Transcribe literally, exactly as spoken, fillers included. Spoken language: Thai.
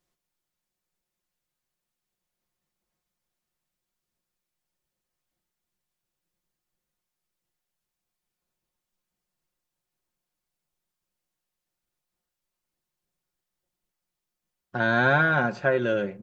อ่าใช่เลย